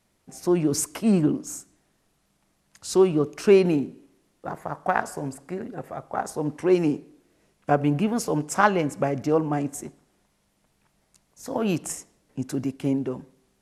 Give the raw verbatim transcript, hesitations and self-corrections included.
So your skills, so your training. You have acquired some skill, you have acquired some training. You have been given some talents by the Almighty. Sow it into the kingdom.